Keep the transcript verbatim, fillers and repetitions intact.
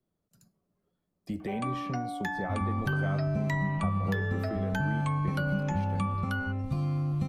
Die dänischen Sozialdemokraten haben heute für den Reid-Bericht gestimmt.